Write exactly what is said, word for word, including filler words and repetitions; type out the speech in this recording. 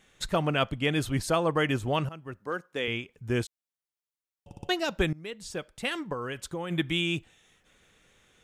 It's coming up again as we celebrate his one hundredth birthday this coming up in mid-September. It's going to be